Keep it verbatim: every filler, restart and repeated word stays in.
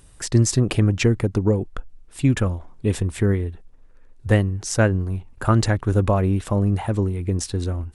Next instant came a jerk at the rope, futile, if infuriated. Then, suddenly, contact with a body falling heavily against his own.